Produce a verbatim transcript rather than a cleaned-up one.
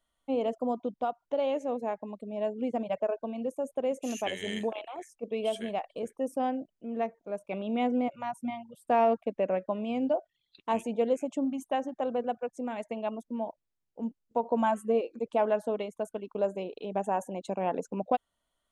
Me dieras como tu top tres, o sea, como que me dieras, Luisa, mira, te recomiendo estas tres que me parecen Sí, buenas, que tú digas, sí. mira, estas son la- las que a mí me, has- me- más me han gustado, que te recomiendo. Ujú. Así yo les echo un vistazo y tal vez la próxima vez tengamos como un poco más de, de qué hablar sobre estas películas de, eh, basadas en hechos reales. Como, ¿cuál?